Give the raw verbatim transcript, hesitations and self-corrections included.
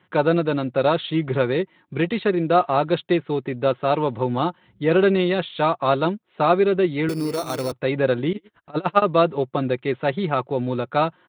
ಕದನದ ನಂತರ ಶೀಘ್ರವೇ ಬ್ರಿಟಿಷರಿಂದ ಆಗಷ್ಟೇ ಸೋತಿದ್ದ ಸಾರ್ವಭೌಮ ಎರಡನೆಯ ಶಾ ಆಲಂ ಸಾವಿರದ ಏಳುನೂರ ಅರವತ್ತೈದರಲ್ಲಿ ಅಲಹಾಬಾದ್ ಒಪ್ಪಂದಕ್ಕೆ ಸಹಿ ಹಾಕುವ ಮೂಲಕ